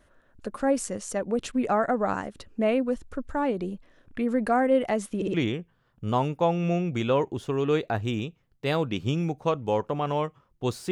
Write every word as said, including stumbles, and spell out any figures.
The crisis at which we are arrived may, with propriety, be regarded as the নংকংমুং বিলৰ ওচৰলৈ আহি তেওঁ দিহিং মুখত বৰ্তমানৰ পশ্চিম